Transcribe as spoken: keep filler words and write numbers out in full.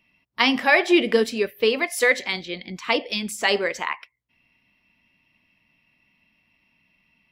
I encourage you to go to your favorite search engine and type in cyber attack.